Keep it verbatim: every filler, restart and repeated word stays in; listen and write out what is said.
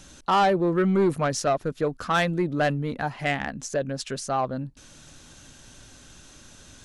"I will remove myself if you'll kindly lend me a hand," said Mistress Salvin.